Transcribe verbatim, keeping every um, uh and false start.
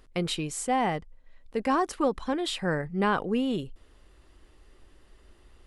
And she said, "The gods will punish her, not we."